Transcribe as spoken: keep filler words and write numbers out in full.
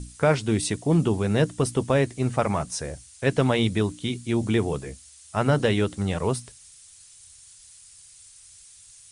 Каждую секунду в инет поступает информация. Это мои белки и углеводы. Она дает мне рост